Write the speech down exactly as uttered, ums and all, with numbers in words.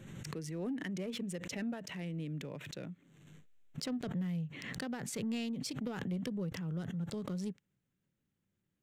Diskussion, an der ich im September teilnehmen durfte. Trong tập này, các bạn sẽ nghe những trích đoạn đến từ buổi thảo luận mà tôi có dịp